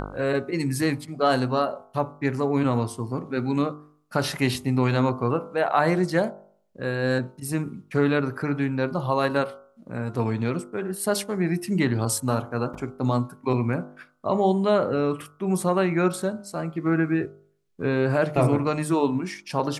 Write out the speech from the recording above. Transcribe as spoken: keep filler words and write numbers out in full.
Ee, benim zevkim galiba top birde oyun havası olur ve bunu kaşık eşliğinde oynamak olur. Ve ayrıca e, bizim köylerde, kır düğünlerde halaylar e, da oynuyoruz. Böyle saçma bir ritim geliyor aslında arkadan. Çok da mantıklı olmuyor. Ama onda e, tuttuğumuz halayı görsen sanki böyle bir e, herkes Tabii. organize olmuş, çalışmış.